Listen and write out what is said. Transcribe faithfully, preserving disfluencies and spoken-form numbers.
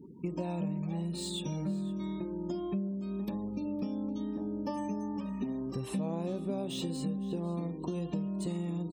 that I missed you. The fire brushes the dark with a dance.